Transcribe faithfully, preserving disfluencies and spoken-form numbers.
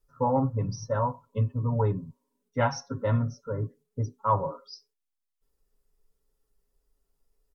thrown himself into the wind just to demonstrate his powers.